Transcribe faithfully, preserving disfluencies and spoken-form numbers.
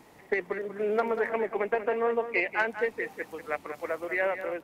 Este, nada más déjame comentar, Fernando, que antes este, pues la Procuraduría a través